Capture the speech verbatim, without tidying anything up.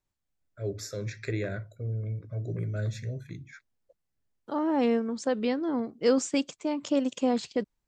a opção de criar com alguma imagem ou vídeo. Ah, eu não sabia, não. Eu sei que tem aquele que acho que é